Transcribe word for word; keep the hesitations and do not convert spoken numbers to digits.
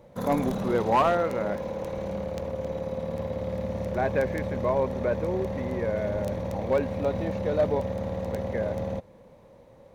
Comme vous pouvez voir, euh, je l'ai attaché sur le bord du bateau, puis euh, on va le flotter jusque là-bas. Fait que,